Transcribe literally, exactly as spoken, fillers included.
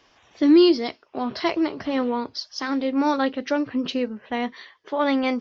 The music, while technically a waltz, sounded more like a drunken tuba player falling into